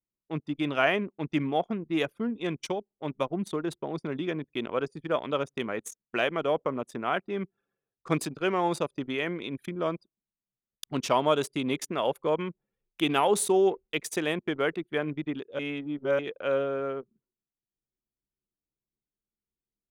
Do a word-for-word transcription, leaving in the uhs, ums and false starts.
und die gehen rein und die machen die erfüllen ihren Job und warum soll das bei uns in der Liga nicht gehen? Aber das ist wieder ein anderes Thema. Jetzt bleiben wir da beim Nationalteam, konzentrieren wir uns auf die W M in Finnland und schauen wir, dass die nächsten Aufgaben genauso exzellent bewältigt werden wie die, äh, wie, äh